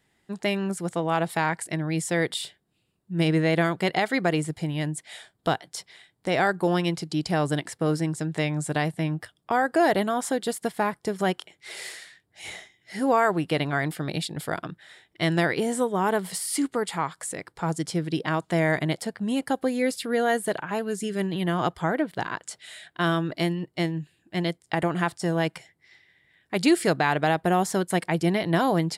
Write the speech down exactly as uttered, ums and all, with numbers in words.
things with a lot of facts and research. Maybe they don't get everybody's opinions, but they are going into details and exposing some things that I think are good. And also just the fact of like, who are we getting our information from? And there is a lot of super toxic positivity out there. And it took me a couple of years to realize that I was even, you know, a part of that. Um, and, and, and it, I don't have to like, I do feel bad about it, but also it's like, I didn't know until